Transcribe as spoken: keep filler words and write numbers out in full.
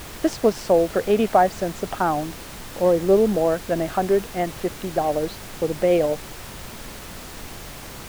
This was sold for eighty-five cents a pound, or a little more than one hundred fifty dollars for the bale.